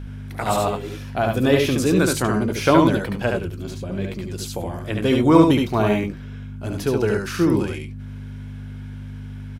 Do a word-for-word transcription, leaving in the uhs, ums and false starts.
Uh, uh, the nations in this tournament have shown their competitiveness by making it this far, and they will be playing until they're truly